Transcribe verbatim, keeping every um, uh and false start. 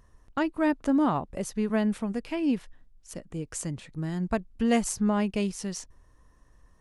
"I grabbed them up as we ran from the cave," said the eccentric man, "but bless my gaiters!"